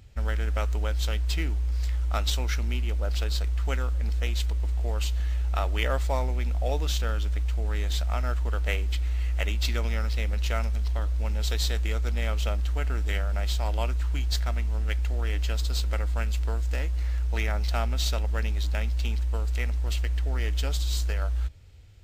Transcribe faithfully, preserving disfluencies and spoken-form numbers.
on Reddit about the website too, on social media websites like Twitter and Facebook, of course. Uh, we are following all the stars of Victorious on our Twitter page at H C W Entertainment, Jonathan Clark one. As I said the other day, I was on Twitter there, and I saw a lot of tweets coming from Victoria Justice about her friend's birthday, Leon Thomas, celebrating his nineteenth birthday, and of course Victoria Justice there